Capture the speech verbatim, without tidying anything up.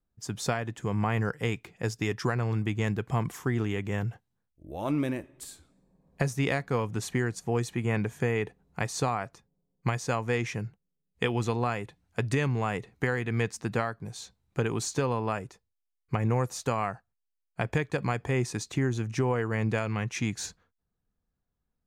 It subsided to a minor ache as the adrenaline began to pump freely again. One minute. As the echo of the spirit's voice began to fade, I saw it. My salvation. It was a light, a dim light, buried amidst the darkness, but it was still a light. My North Star. I picked up my pace as tears of joy ran down my cheeks.